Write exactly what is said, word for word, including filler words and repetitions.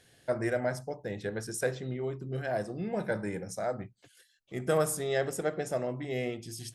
cadeira mais potente. Aí vai ser sete mil, oito mil reais. Uma cadeira, sabe? Então, assim, aí você vai pensar no ambiente,